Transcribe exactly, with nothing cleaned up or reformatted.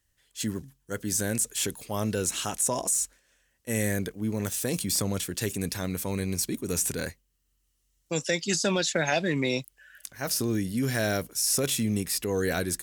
She re- represents Shaquanda's Hot Sauce. And we want to thank you so much for taking the time to phone in and speak with us today. Well, thank you so much for having me. Absolutely. You have such a unique story. I just